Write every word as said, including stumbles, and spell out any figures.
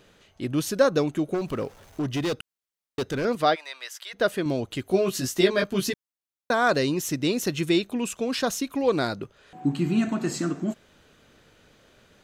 e do cidadão que o comprou. O diretor do Detran, Wagner Mesquita, afirmou que com o sistema é possível evitar a incidência de veículos com chassi clonado. O que vinha acontecendo com